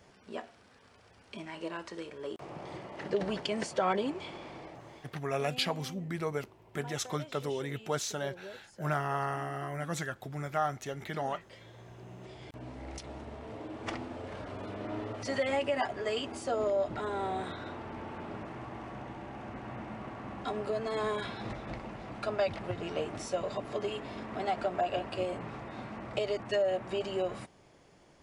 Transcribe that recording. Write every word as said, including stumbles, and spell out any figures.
Yep. And I get out today late. The weekend starting. E proprio la lanciamo subito per, per gli ascoltatori, che può essere una, una cosa che accomuna tanti, anche noi. Today I get out late, so uh, I'm gonna come back really late. So hopefully when I come back I can edit the video.